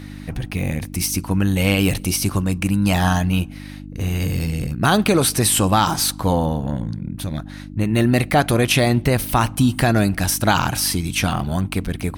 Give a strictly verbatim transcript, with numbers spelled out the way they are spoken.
perché artisti come lei, artisti come Grignani, eh, ma anche lo stesso Vasco, insomma, nel, nel mercato recente faticano a incastrarsi, diciamo, anche perché